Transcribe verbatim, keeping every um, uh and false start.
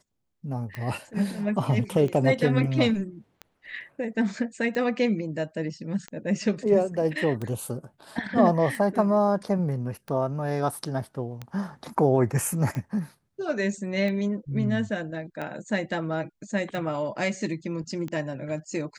なんか、埼玉あ、県民、埼玉埼玉県民は。県民、埼玉、埼玉県民だったりしますか？大丈夫いや、ですか？ 大丈夫です。あの、埼そうです。玉県民の人、あの映画好きな人、結構多いですね。そうですね。み、うん。皆さんなんか埼玉、埼玉を愛する気持ちみたいなのが強く